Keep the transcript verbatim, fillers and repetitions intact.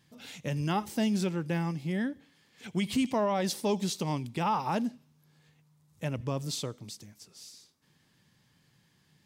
and not things that are down here. We keep our eyes focused on God and above the circumstances.